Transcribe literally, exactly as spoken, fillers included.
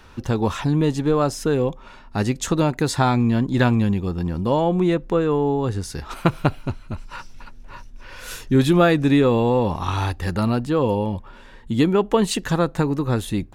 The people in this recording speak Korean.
타고 할매 집에 왔어요. 아직 초등학교 사 학년, 일 학년이거든요. 너무 예뻐요 하셨어요. 요즘 아이들이요. 아, 대단하죠. 이게 몇 번씩 갈아타고도 갈 수 있고